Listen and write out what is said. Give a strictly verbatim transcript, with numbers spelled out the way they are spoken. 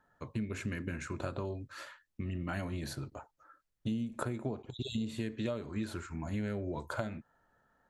呃并不是每本书它都嗯蛮有意思的吧？你可以给我推荐一些比较有意思的书吗？因为我看